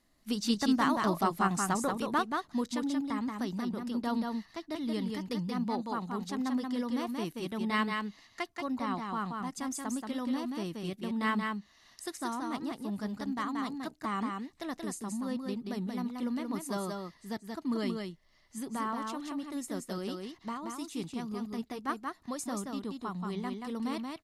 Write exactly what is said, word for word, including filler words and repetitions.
Vị trí tâm bão ở vào khoảng sáu độ vĩ Bắc, một trăm lẻ tám phẩy năm độ kinh Đông, cách đất liền các tỉnh Nam Bộ khoảng bốn trăm năm mươi ki lô mét về phía Đông Nam, cách Côn Đảo khoảng ba trăm sáu mươi ki lô mét về phía Đông Nam. Sức gió mạnh nhất vùng gần tâm bão mạnh cấp tám, tức là từ sáu mươi đến bảy mươi lăm ki lô mét một giờ, giật cấp mười. Dự báo trong hai mươi tư giờ tới, bão di chuyển theo hướng Tây Tây Bắc, mỗi giờ đi được khoảng mười lăm ki lô mét.